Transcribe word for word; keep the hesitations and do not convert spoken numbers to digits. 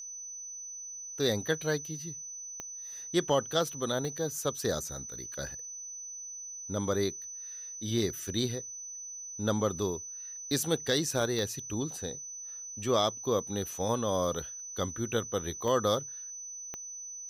तो anchor try कीजिए। ये पॉडकास्ट बनाने का सबसे आसान तरीका है। नंबर एक, ये फ्री है। नंबर दो, इसमें कई सारे ऐसे टूल्स हैं जो आपको अपने फोन और कंप्यूटर पर रिकॉर्ड और